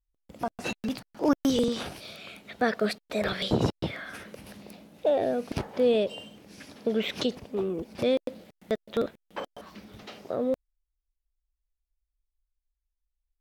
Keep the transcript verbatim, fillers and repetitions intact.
Ui, pakostero visio. Te guskite tu